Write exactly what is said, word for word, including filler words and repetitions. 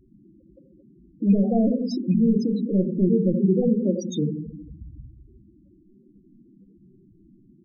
Добавить десять процентов в контексте.